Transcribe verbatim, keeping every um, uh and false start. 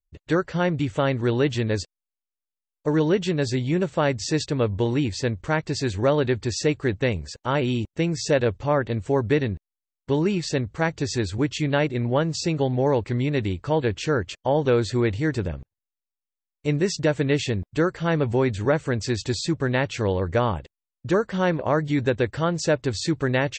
Durkheim defined religion as a religion is a unified system of beliefs and practices relative to sacred things, that is, things set apart and forbidden, beliefs and practices which unite in one single moral community called a church, all those who adhere to them. In this definition, Durkheim avoids references to supernatural or God. Durkheim argued that the concept of supernatural